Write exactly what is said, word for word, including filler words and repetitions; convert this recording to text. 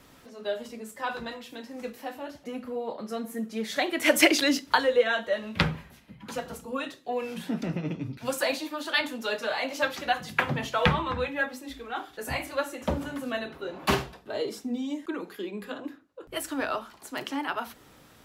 Sogar richtiges Kabelmanagement hingepfeffert. Deko und sonst sind die Schränke tatsächlich alle leer, denn ich habe das geholt und wusste eigentlich nicht, was ich reintun sollte. Eigentlich habe ich gedacht, ich brauche mehr Stauraum, aber irgendwie habe ich es nicht gemacht. Das Einzige, was hier drin sind, sind meine Brillen, weil ich nie genug kriegen kann. Jetzt kommen wir auch zu meinen kleinen, aber